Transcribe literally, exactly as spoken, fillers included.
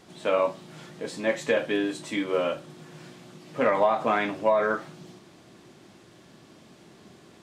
So I guess the next step is to uh, put our lock line water